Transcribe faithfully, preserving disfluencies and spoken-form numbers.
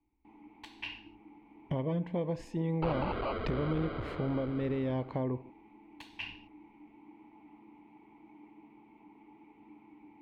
Abantu abasinga tebamanyi kufumba mmere ya kalo.